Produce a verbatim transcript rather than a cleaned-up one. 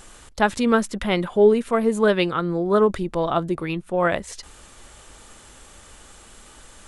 Tufty must depend wholly for his living on the little people of the Green Forest.